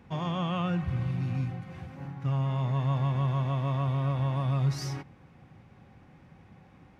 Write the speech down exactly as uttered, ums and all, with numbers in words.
ligtas.